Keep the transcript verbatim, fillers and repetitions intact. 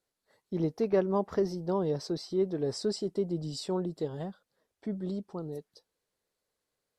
Il est également président et associé de la société d'édition littéraire Publi point net.